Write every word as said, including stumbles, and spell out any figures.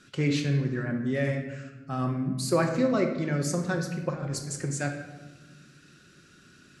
certification, with your M B A. Um, so I feel like, you know, sometimes people have this misconception